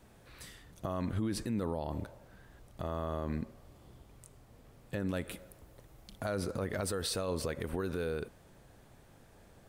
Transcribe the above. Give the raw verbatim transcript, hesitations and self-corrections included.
um, who is in the wrong. Um, and like, as like as ourselves, like if we're the